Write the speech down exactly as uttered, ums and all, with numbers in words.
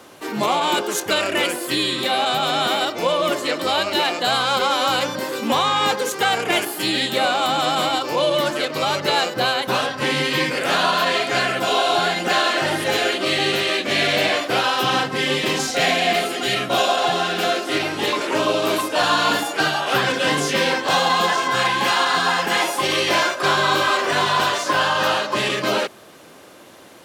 Матушка Россия, Божья благодать, Матушка Россия, Божья благодать. Отыграй горбой на разверни века, исчезни болью, тихни грусть, тоска. Ой, до чего ж моя Россия хороша, ты